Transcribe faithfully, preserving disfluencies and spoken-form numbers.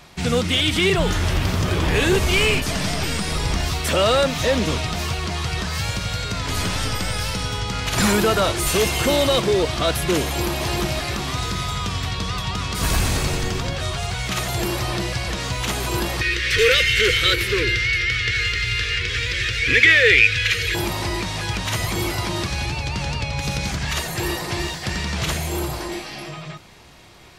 の D ヒーロー ルーティーターンエンド。無駄だ。速攻魔法発動。トラップ発動。逃げ。